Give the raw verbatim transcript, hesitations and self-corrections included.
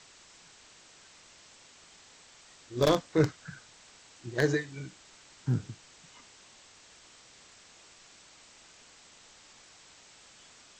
الله انت عايزه ايه دلوقتي؟